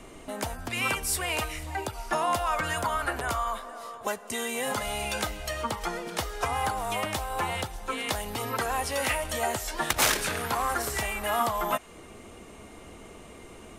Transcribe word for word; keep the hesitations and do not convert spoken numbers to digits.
And in between, oh, I really wanna know, what do you mean? Oh, when you nod your head yes, but you wanna say no.